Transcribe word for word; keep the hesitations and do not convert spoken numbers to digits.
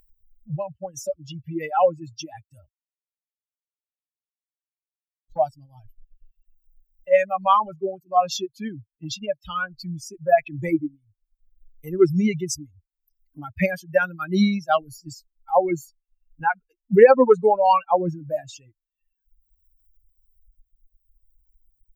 one point something G P A. I was just jacked up twice in my life. And my mom was going through a lot of shit too. And she didn't have time to sit back and baby me. And it was me against me. My pants were down to my knees. I was just, I was not, whatever was going on, I was in bad shape.